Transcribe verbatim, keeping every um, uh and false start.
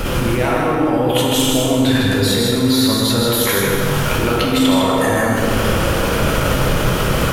The album also spawned the singles Sunset Strip, Lucky Star and